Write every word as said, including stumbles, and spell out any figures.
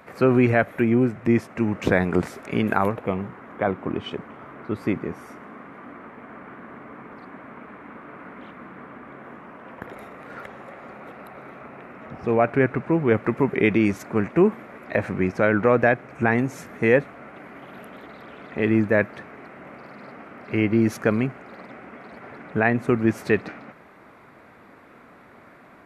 So we have to use these two triangles in our calculation. So see this. So what we have to prove? We have to prove A D is equal to F B. So I will draw that lines here. Here is that A D is coming. Line should be straight.